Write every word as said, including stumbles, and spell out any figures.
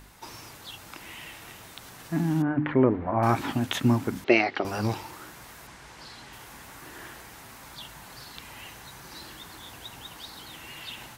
Uh, it's a little off. Let's move it back a little.